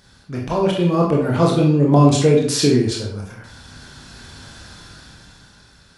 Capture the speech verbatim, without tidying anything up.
They polished him up, and her husband remonstrated seriously with her.